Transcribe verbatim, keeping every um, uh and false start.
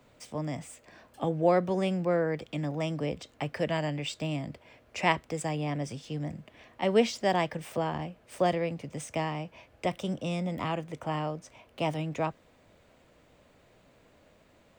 peacefulness, a warbling word in a language I could not understand, trapped as I am as a human. I wished that I could fly, fluttering through the sky, ducking in and out of the clouds, gathering drops